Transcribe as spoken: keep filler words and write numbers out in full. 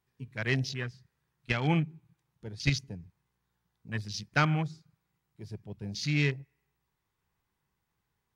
y carencias que aún persisten. Necesitamos que se potencie